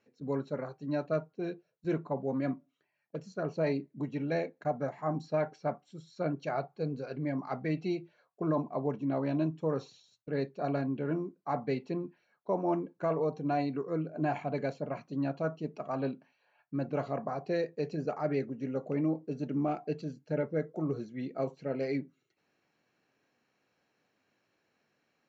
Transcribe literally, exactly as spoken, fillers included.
ዝበሉ ሰራሕተኛታት ዝርከብዎም እዮም እቲ ሳልሳይ ጉጅለ ካብ ሓምሳ ክሳብ ስሳን ሸዓተን ዝዕድሚዮም ዓበይቲ ኩሎም አቦርጂናውያንን ቶረስ ስትሬት አላንደርን ዓበይትን ከምኡውን ካልኦት ናይ ልዑል ናይ ሓደጋ ሰራሕተኛታት የጠቃልል መድረኽ ኣርባዕተ እቲ ዝዓበየ ጉጅለ ኮይኑ እዚ ድማ እቲ ዝተረፈ ኩሉ ህዝቢ ኣውስትራልያ እዩ